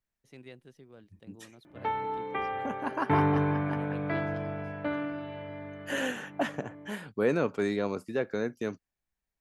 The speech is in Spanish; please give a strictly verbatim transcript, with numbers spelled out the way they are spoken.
Sin dientes igual, tengo unos por ahí poquitos. Para reemplazar. Bueno, pues digamos que ya con el tiempo